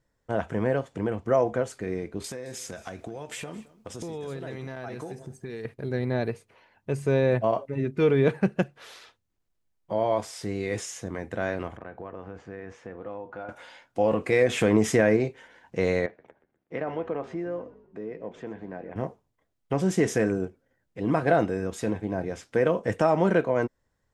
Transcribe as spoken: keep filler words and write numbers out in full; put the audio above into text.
Uno de los primeros, primeros brokers que, que usé es eh, I Q Option. No sé si te Uh, el suena de I Q. binario, sí, sí, sí, el de binarios. Ese Oh, medio turbio. oh, sí, ese me trae unos recuerdos de ese, ese broker. Porque yo inicié ahí. eh, Era muy conocido de opciones binarias, ¿no? No sé si es el, el más grande de opciones binarias, pero estaba muy recomendado.